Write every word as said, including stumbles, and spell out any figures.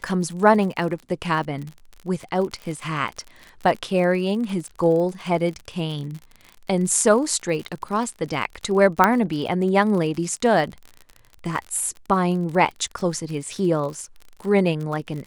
comes running out of the cabin, without his hat, but carrying his gold-headed cane, and so straight across the deck to where Barnaby and the young lady stood, that spying wretch close at his heels, grinning like an